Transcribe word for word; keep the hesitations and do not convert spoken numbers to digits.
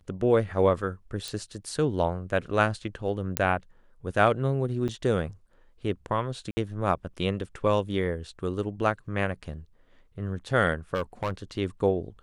The boy, however, persisted so long that at last he told him that, without knowing what he was doing, he had promised to give him up at the end of twelve years to a little black mannikin in return for a quantity of gold.